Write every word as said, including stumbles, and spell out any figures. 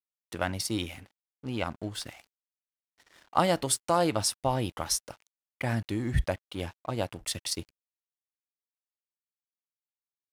kiinnittyväni siihen liian usein. Ajatus taivaspaikasta kääntyy yhtäkkiä ajatukseksi